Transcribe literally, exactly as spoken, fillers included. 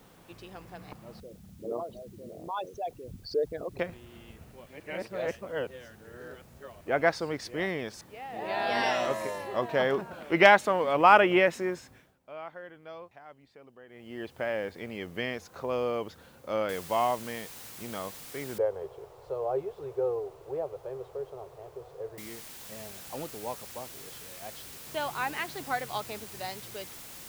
U T homecoming. That's it. No. My second. Second, okay. Y'all got some experience. Yeah. Yes. Okay. Okay. We got some a lot of yeses. Uh, I heard a no. How have you celebrated in years past? Any events, clubs, uh, involvement, you know, things of that nature? So I usually go, we have a famous person on campus every year, and I went to Walker Parker yesterday, actually. So I'm actually part of all campus events, which